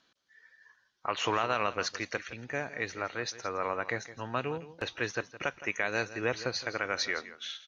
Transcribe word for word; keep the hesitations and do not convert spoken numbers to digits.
El solar de la descrita finca és la resta de la d'aquest número després de practicades diverses segregacions.